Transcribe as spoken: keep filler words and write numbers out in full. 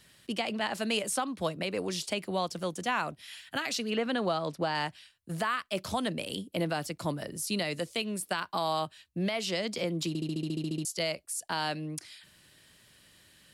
be getting better for me at some point. Maybe it will just take a while to filter down. And actually, we live in a world where that economy, in inverted commas, you know, the things that are measured in G D P statistics, um,